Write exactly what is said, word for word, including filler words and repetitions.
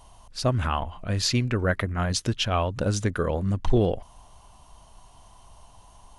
Somehow, I seemed to recognize the child as the girl in the pool.